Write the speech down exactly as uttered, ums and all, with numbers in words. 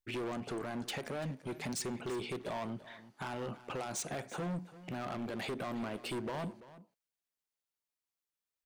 If you want to run check run, you can simply hit on Alt plus F two. Now I'm gonna hit on my keyboard.